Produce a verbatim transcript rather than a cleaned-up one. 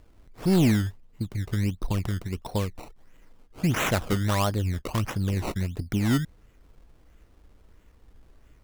Hmm, he continued, pointing to the corpse. He suffered not in the consummation of the deed.